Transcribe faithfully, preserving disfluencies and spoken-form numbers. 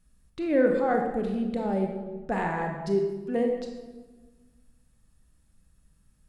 Dear heart, but he died bad, did Flint.